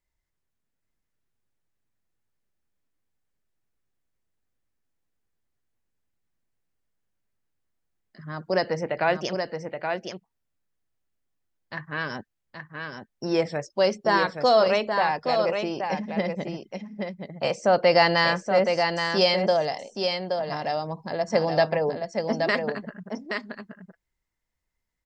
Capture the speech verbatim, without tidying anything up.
Ajá, apúrate, se te acaba el tiempo. Apúrate, se te acaba el tiempo. Ajá, ajá. Y es respuesta, y es correcta, respuesta correcta, claro que sí. Claro que sí. Eso te ganas, Eso te ganas cien dólares. cien dólares. Ahora vamos a la segunda Ahora vamos pregunta. A la segunda pregunta.